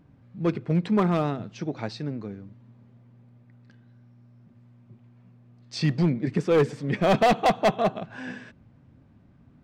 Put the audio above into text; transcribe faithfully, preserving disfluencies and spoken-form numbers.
뭐 이렇게 봉투만 하나 주고 가시는 거예요. 지붕 이렇게 써야 있었습니다.